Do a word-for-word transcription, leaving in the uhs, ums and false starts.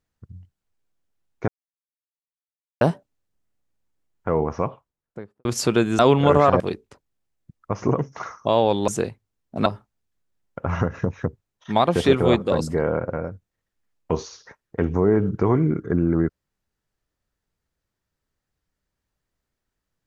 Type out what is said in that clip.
ده هو صح. طيب السوري دي اول أنا مره مش عارف اعرف ايه. اصلا. اه والله ازاي. انا ما اعرفش ايه شكلك كده الفويد ده محتاج. اصلا. بص، الفويد دول اللي